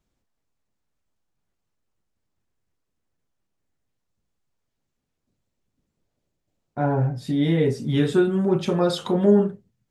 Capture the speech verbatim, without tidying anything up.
Así es, y eso es mucho más común